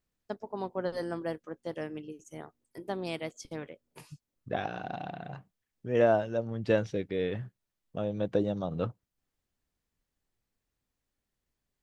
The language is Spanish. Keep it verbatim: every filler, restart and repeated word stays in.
Tampoco me acuerdo del nombre del portero de mi liceo. Él también era chévere. Ah, mira, dame un chance que mami me está llamando.